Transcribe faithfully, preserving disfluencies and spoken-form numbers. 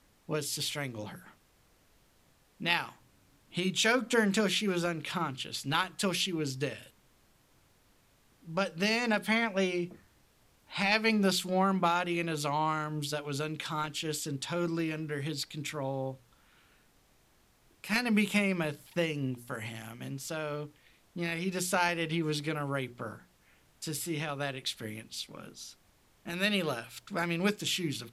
was to strangle her. Now, he choked her until she was unconscious, not until she was dead. But then, apparently, having this warm body in his arms that was unconscious and totally under his control kind of became a thing for him. And so, you know, he decided he was going to rape her to see how that experience was. And then he left. I mean, with the shoes, of